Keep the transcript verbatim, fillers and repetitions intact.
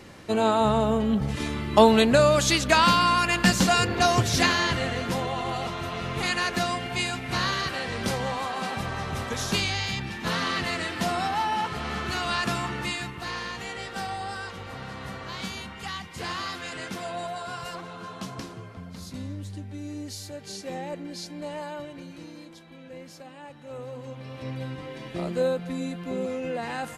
Only know she's gone and the sun don't shine anymore, and I don't feel fine anymore, 'cause she ain't mine anymore. No, I don't feel fine anymore. I ain't got time anymore. Seems to be such sadness now in each place I go. Other people laugh